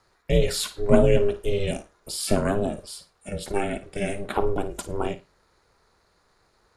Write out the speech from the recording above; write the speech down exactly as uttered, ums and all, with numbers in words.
Ace William E. Cerullas is now the incumbent mayor.